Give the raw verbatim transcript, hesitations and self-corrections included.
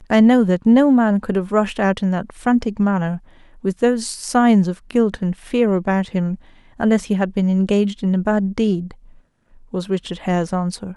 I know that no man could have rushed out in that frantic manner, with those signs of guilt and fear about him, unless he had been engaged in a bad deed," was Richard Hare's answer.